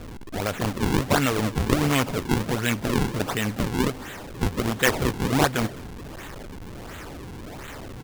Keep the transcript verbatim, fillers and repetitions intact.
a la centralita noventa y uno, ochocientos veintidós, ochenta y diez, y por el texto de formato.